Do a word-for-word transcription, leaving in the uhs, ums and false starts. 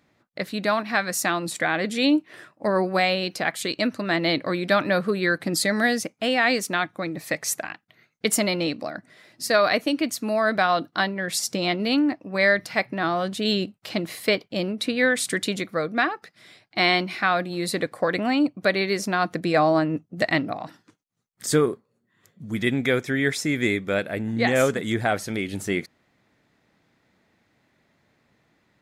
If you don't have a sound strategy or a way to actually implement it, or you don't know who your consumer is, A I is not going to fix that. It's an enabler. So I think it's more about understanding where technology can fit into your strategic roadmap and how to use it accordingly, but it is not the be-all and the end-all. So we didn't go through your C V, but I know yes. that you have some agency.